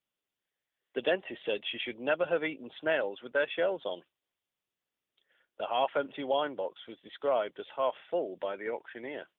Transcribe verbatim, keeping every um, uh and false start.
The dentist said she should never have eaten snails with their shells on. The half-empty wine box was described as half full by the auctioneer.